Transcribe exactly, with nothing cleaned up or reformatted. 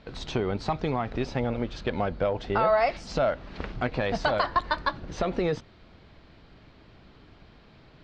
It's two, and something like this, hang on, let me just get my belt here. All right. So, okay, so something is